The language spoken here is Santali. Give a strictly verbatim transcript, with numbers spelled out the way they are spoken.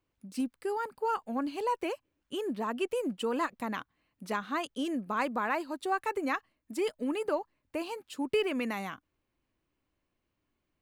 ᱡᱤᱵᱠᱟᱹᱣᱟᱱ ᱠᱚᱣᱟᱜ ᱚᱱᱦᱮᱞᱟᱛᱮ ᱤᱧ ᱨᱟᱹᱜᱤᱛᱮᱧ ᱡᱚᱞᱟᱜ ᱠᱟᱱᱟ ᱡᱟᱦᱟᱸᱭ ᱤᱧ ᱵᱟᱭ ᱵᱟᱰᱟᱭ ᱦᱚᱪᱚ ᱟᱠᱟᱫᱤᱧᱟᱹ ᱡᱮ ᱩᱱᱤ ᱫᱚ ᱛᱮᱦᱮᱧ ᱪᱷᱩᱴᱤ ᱨᱮ ᱢᱮᱱᱟᱭᱟ ᱾